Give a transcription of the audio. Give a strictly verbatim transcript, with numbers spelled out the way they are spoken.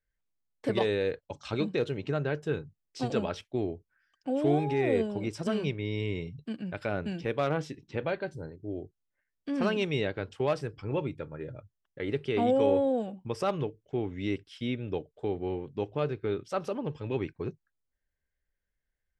대박. 그게 어, 응. 가격대가 좀 있긴 한데 하여튼 어, 진짜 어. 맛있고 좋은 게 오, 거기 응, 사장님이 응, 응, 약간 응, 개발하시 개발까지는 아니고 응. 사장님이 약간 좋아하시는 방법이 있단 말이야. 야, 이렇게 이거 오, 뭐 쌈 넣고 위에 김 넣고 뭐 넣고 하는데 그 쌈 싸먹는 방법이 있거든.